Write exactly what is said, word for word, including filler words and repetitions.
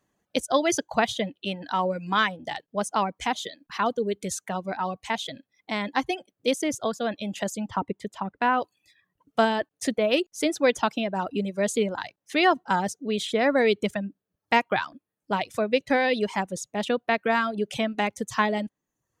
It's always a question in our mind that what's our passion? How do we discover our passion? And I think this is also an interesting topic to talk about. But today, since we're talking about university life, three of us, we share very different background. Like for Victor, you have a special background. You came back to Thailand